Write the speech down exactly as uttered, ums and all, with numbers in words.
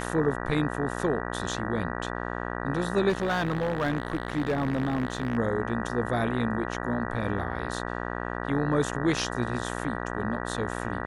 full of painful thoughts as he went, and as the little animal ran quickly down the mountain road into the valley in which Grand-Père lies, he almost wished that his feet were not so fleet.